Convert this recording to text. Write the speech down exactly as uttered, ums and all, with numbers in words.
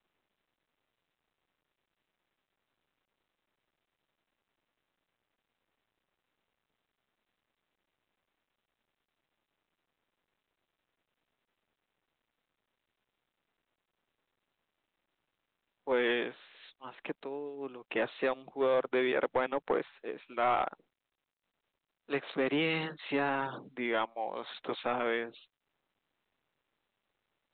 Pues más que todo lo que hace a un jugador de billar bueno, pues es la, la experiencia, digamos, tú sabes,